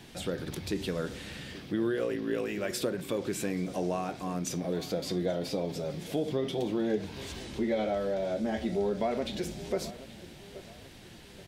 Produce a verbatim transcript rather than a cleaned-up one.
This record in particular, we really, really like started focusing a lot on some other stuff. So we got ourselves a full Pro Tools rig. We got our uh, Mackie board. Bought a bunch of just.